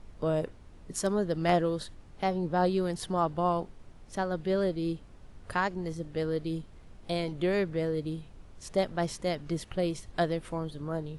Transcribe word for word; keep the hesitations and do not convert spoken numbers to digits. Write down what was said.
or some of the metals having value in small bulk, salability, cognizability, and durability step by step displaced other forms of money.